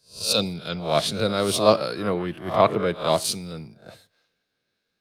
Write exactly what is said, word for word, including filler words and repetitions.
and, and Washington. I was, you know, we we talked about Dotson and